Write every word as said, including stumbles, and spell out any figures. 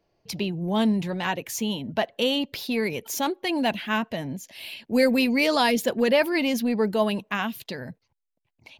to be one dramatic scene, but a period, something that happens where we realize that whatever it is we were going after